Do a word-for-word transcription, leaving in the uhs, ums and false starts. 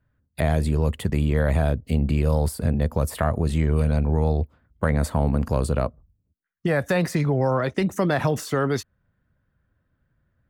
as you look to the year ahead in deals. And Nick, let's start with you, and then Roel, bring us home and close it up. Yeah, thanks, Igor. I think from a health service